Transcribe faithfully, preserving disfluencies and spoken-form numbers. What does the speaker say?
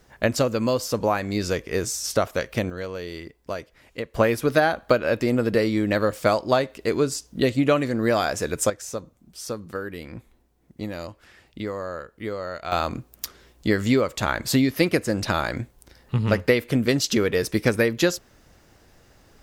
And so the most sublime music is stuff that can really, like, it plays with that, but at the end of the day, you never felt like it was, like, you don't even realize it. It's like sub, subverting, you know, your, your, um, your view of time. So you think it's in time. Mm-hmm. Like they've convinced you it is because they've just